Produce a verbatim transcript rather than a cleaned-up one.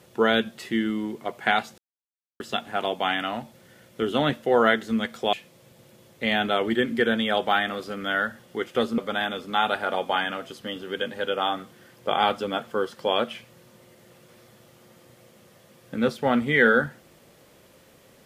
bred to a past percent het albino. There's only four eggs in the clutch, and uh, we didn't get any albinos in there, which doesn't mean the banana is not a het albino. It just means that we didn't hit it on the odds on that first clutch. And this one here